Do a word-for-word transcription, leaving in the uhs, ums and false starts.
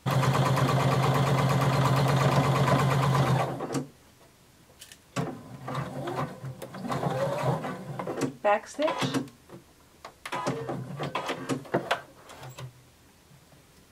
Back stitch,